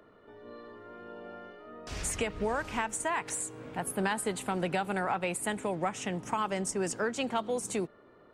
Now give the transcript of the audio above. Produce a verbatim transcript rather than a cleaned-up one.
Skip work, have sex. That's the message from the governor of a central Russian province who is urging couples to